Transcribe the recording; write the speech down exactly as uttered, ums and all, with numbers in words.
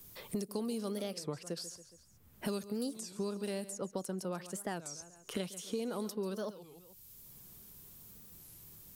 in de combi van de Rijkswachters. Hij wordt niet voorbereid op wat hem te wachten staat, krijgt geen antwoorden op